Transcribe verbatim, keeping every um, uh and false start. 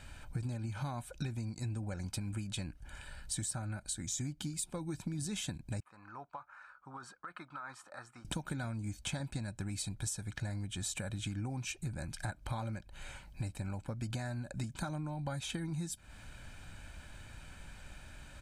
with nearly half living in the Wellington region. Susana Suisuiki spoke with musician Nathan Lopa, who was recognized as the Tokelau Youth Champion at the recent Pacific Languages Strategy launch event at Parliament. Nathan Lopa began the Talanoa by sharing his